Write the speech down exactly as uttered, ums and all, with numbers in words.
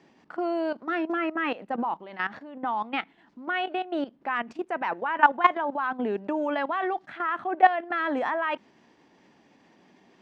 คือไม่ไม่ไม่จะบอกเลยนะคือน้องเนี่ยไม่ได้มีการที่จะแบบว่าระแวดระวังหรือดูเลยว่าลูกค้าเขาเดินมาหรืออะไร